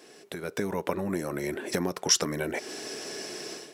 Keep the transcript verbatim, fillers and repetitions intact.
liittyivät Euroopan unioniin ja matkustaminen